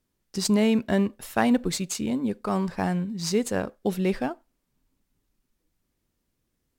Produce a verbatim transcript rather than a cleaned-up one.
Dus neem een fijne positie in. Je kan gaan zitten of liggen.